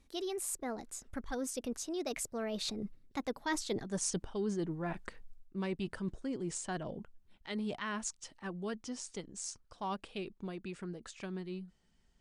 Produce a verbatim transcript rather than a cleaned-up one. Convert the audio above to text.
Gideon Spilett proposed to continue the exploration, that the question of the supposed wreck might be completely settled, and he asked at what distance Claw Cape might be from the extremity.